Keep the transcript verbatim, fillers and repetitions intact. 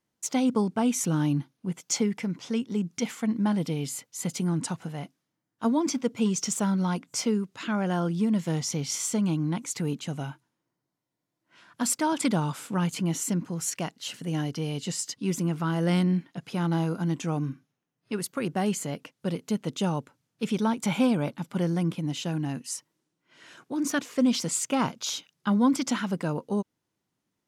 stable bass line with two completely different melodies sitting on top of it. I wanted the piece to sound like two parallel universes singing next to each other. I started off writing a simple sketch for the idea, just using a violin, a piano and a drum. It was pretty basic, but it did the job. If you'd like to hear it, I've put a link in the show notes. Once I'd finished the sketch, I wanted to have a go at all.